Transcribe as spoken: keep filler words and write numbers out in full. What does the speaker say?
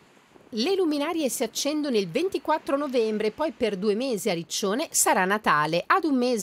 Le luminarie si accendono il ventiquattro novembre, poi per due mesi a Riccione sarà Natale. Ad un mese